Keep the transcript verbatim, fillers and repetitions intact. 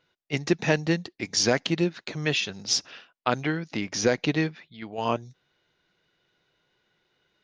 Independent executive commissions under the Executive Yuan